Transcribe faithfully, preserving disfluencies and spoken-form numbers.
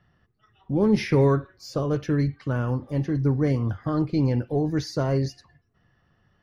One short, solitary clown entered the ring honking an oversized